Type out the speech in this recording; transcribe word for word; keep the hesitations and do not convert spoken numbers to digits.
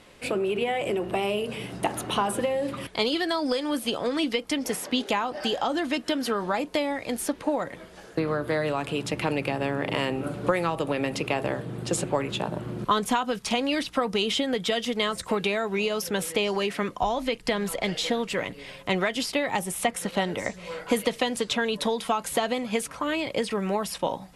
social media in a way that's positive. And even though Lynn was the only victim to speak out, the other victims were right there in support. We were very lucky to come together and bring all the women together to support each other. On top of ten years probation, the judge announced Cordero Rios must stay away from all victims and children and register as a sex offender. His defense attorney told Fox seven his client is remorseful.